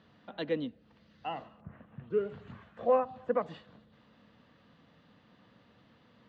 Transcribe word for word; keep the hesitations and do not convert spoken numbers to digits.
à gagner. un, deux, trois, c'est parti.